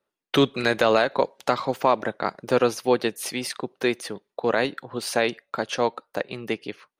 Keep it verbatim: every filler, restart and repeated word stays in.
Тут недалеко птахофабрика, де розводять свійську птицю – курей, гусей, качок та індиків.